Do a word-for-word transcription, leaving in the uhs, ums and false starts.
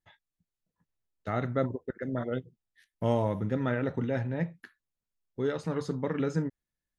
انت عارف بقى بنروح بنجمع العيله. اه بنجمع العيله كلها هناك. وهي اصلا راس البر لازم